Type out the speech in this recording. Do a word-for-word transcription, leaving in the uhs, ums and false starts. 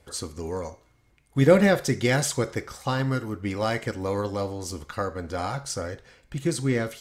parts of the world. We don't have to guess what the climate would be like at lower levels of carbon dioxide because we have